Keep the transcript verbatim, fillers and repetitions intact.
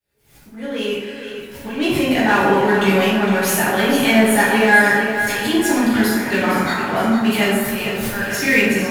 Really, when we think about what we're doing when we're selling, is that we are taking someone's perspective on a problem because they have experiencing